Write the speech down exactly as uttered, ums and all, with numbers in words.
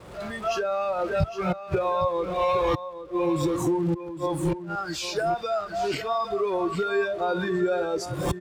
میشم داد روز خون روز خون شبم میخوام روزه علی است